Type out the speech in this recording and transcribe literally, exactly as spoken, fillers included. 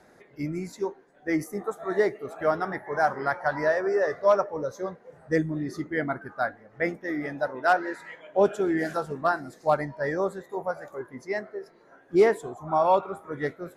inicio de distintos proyectos que van a mejorar la calidad de vida de toda la población del municipio de Marquetalia. veinte viviendas rurales, ocho viviendas urbanas, cuarenta y dos estufas de coeficientes, y eso sumado a otros proyectos